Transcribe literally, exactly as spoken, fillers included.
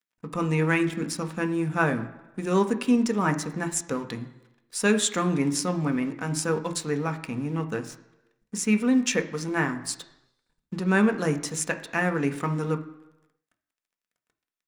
upon the arrangements of her new home, with all the keen delight of nest-building, so strong in some women and so utterly lacking in others, Miss Evelyn Tripp was announced, and a moment later stepped airily from the lab-